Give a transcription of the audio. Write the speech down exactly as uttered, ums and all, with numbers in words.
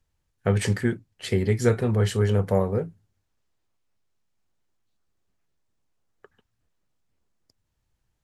Abi çünkü çeyrek zaten başlı başına pahalı.